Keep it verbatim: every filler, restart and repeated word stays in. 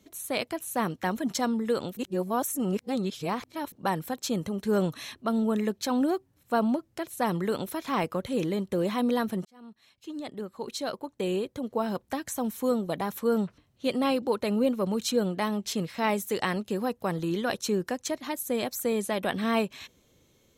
sẽ cắt giảm tám phần trăm lượng bản phát triển thông thường bằng nguồn lực trong nước và mức cắt giảm lượng phát thải có thể lên tới hai mươi lăm phần trăm khi nhận được hỗ trợ quốc tế thông qua hợp tác song phương và đa phương. Hiện nay, Bộ Tài nguyên và Môi trường đang triển khai dự án kế hoạch quản lý loại trừ các chất hát xê ép xê giai đoạn hai.